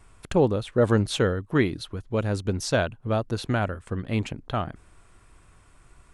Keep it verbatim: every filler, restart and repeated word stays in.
told us Reverend Sir agrees with what has been said about this matter from ancient time.